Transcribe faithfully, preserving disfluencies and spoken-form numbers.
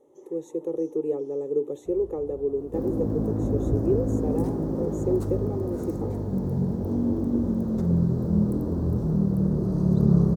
L'actuació territorial de l'Agrupació Local de Voluntaris de Protecció Civil serà el seu terme municipal.